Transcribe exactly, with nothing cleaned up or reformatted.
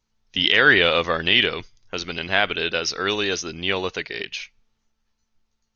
The area of Arnedo has been inhabited as early as the Neolithic age.